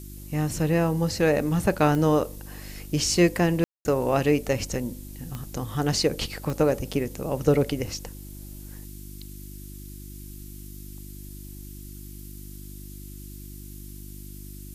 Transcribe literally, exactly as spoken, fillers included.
いや、それは面白い。まさかあのいっしゅうかんルートを歩いた人にの話を聞くことができるとは驚きでした。